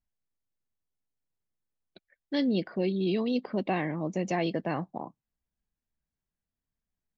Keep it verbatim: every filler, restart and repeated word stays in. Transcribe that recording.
那你可以用一颗蛋，然后再加一个蛋黄。